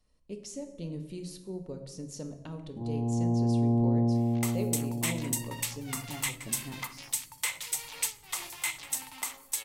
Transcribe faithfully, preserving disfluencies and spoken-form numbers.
Excepting a few school books and some out-of-date census reports, they were the only books in the Appleton house.